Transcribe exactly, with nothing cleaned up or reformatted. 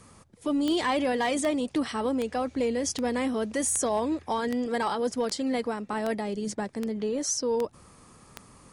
For me, I realized I need to have a makeout playlist when I heard this song on when I was watching like Vampire Diaries back in the day. So